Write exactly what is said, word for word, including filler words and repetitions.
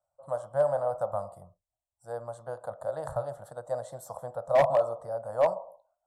משבר מניות הבנקים. זה משבר כלכלי, חריף, לפי דעתי אנשים סוחבים את הטראומה הזאת עד היום.